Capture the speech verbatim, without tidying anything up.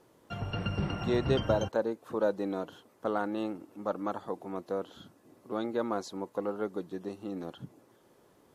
Gede bartarik fura dinor, planning barmar hukumator, ruangga masuk kolor gojede hinor.